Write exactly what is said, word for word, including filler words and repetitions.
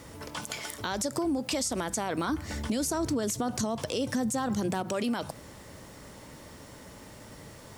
आजको मुख्य समाचारमा न्यू साउथ वेल्समा थप एक हजार भन्दा बढीमा